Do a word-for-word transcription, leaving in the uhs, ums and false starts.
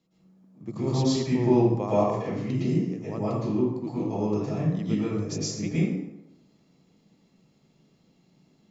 Because people bath every day and want to look good all the time, even when they're sleeping.